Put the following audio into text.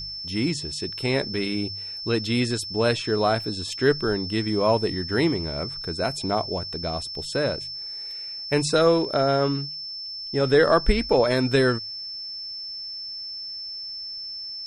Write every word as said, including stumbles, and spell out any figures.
Jesus. It can't be, let Jesus bless your life as a stripper and give you all that you're dreaming of, because that's not what the gospel says. And so, um, you know, there are people, and they're